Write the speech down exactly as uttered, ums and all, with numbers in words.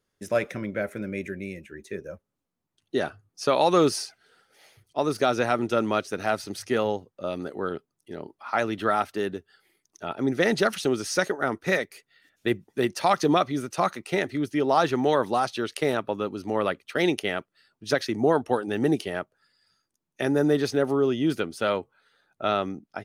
He's like coming back from the major knee injury too, though. Yeah. So all those, all those guys that haven't done much, that have some skill, um, that were, you know, highly drafted. Uh, I mean, Van Jefferson was a second round pick. They, they talked him up. He was the talk of camp. He was the Elijah Moore of last year's camp, although it was more like training camp, which is actually more important than mini camp. And then they just never really used him. So um, I,